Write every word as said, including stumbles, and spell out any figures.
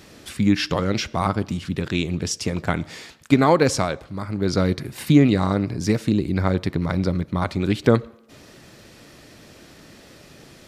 viel Steuern spare, die ich wieder reinvestieren kann. Genau deshalb machen wir seit vielen Jahren sehr viele Inhalte gemeinsam mit Martin Richter.